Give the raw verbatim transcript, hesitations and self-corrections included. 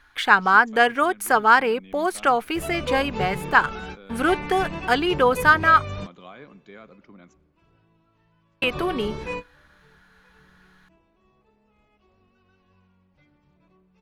ક્ષમા દરરોજ સવારે પોસ્ટ ઓફિસે જઈ બેસતા વૃદ્ધ અલી ડોસાના હેતુની